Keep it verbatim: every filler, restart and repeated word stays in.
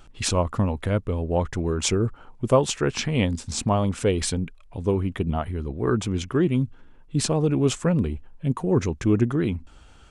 He saw Colonel Campbell walk towards her with outstretched hands and smiling face, and although he could not hear the words of his greeting, he saw that it was friendly and cordial to a degree.